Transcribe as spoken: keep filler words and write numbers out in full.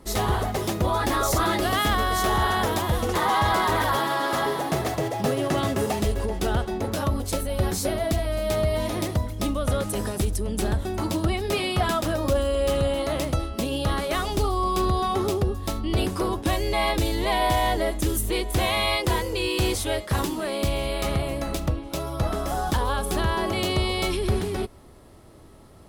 Moyo wangu nilikupa ukauchezea sherehe, nyimbo zote kazitunza kukuimbia wewe. Nia yangu nikupende milele, tusitenganishwe kamwe.